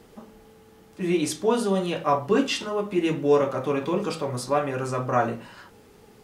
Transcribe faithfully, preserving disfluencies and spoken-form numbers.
при использовании обычного перебора, который только что мы с вами разобрали.